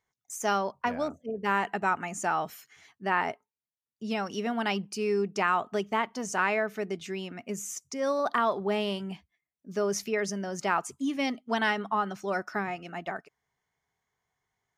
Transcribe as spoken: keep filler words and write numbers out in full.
So, I will Yeah. say that about myself that, you know, even when I do doubt, like, that desire for the dream is still outweighing those fears and those doubts, even when I'm on the floor crying in my dark